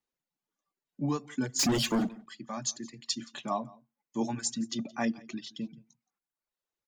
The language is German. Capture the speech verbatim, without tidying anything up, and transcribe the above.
Urplötzlich wurde dem Privatdetektiv klar, worum es dem Dieb eigentlich ging.